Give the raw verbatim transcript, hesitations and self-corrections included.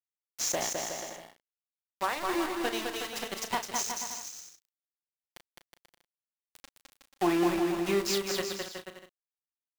said, "Why are you putting me to the test?" Point used